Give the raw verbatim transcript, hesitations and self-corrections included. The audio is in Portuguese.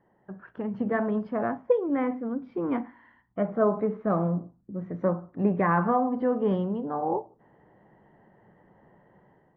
Porque antigamente era assim, né? Você não tinha essa opção. Você só ligava um videogame no